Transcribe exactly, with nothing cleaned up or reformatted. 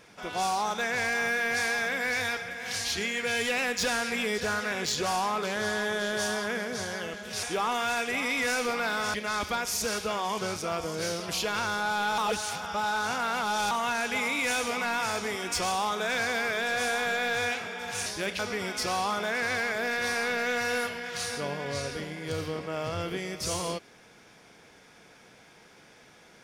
غالب شیوه جلیدن جالب یا علی ابن نفس صدا بزد امشب علی ابن ابی طالب یک ابی طالب یا علی ابن ابی طالب